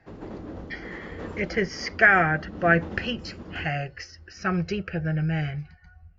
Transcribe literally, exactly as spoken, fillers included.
It is scarred by peat hags, some deeper than a man.